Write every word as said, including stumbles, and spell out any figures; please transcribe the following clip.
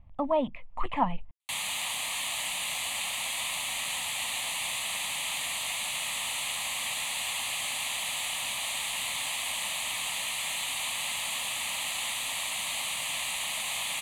Awake, Quick-Eye!